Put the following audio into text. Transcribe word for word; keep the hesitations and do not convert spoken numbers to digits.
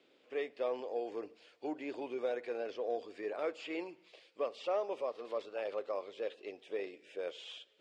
spreekt dan over hoe die goede werken er zo ongeveer uitzien. Want samenvattend was het eigenlijk al gezegd in twee vers